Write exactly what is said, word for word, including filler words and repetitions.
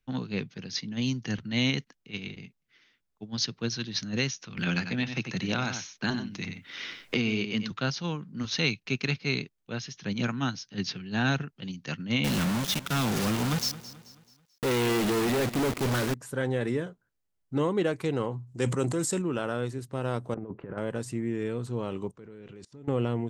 Como que, pero si no hay internet, eh, ¿cómo se puede solucionar esto? La verdad que me afectaría bastante. Eh, en tu caso, no sé, ¿qué crees que puedas extrañar más? ¿El celular, el internet, la música o algo más? Eh, yo diría que lo que más extrañaría, no, mira que no. De pronto el celular a veces para cuando quiera ver así videos o algo, pero de resto no, la música.